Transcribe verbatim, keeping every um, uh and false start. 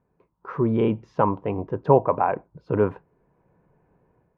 create something to talk about, sort of